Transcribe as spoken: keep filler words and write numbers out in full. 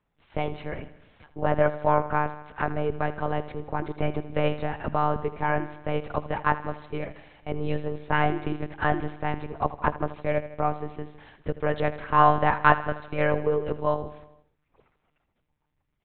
century. Weather forecasts are made by collecting quantitative data about the current state of the atmosphere and using scientific understanding of atmospheric processes to project how the atmosphere will evolve.